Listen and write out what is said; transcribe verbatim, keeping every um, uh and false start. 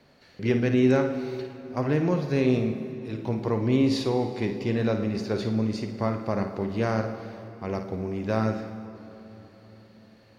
Bienvenida. Hablemos del compromiso que tiene la administración municipal para apoyar a la comunidad